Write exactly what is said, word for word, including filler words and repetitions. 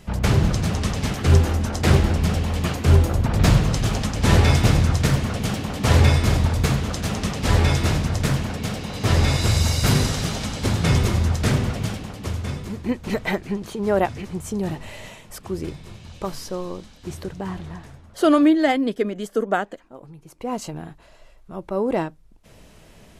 Signora, signora, scusi, posso disturbarla? Sono millenni che mi disturbate. Oh, mi dispiace, ma, ma ho paura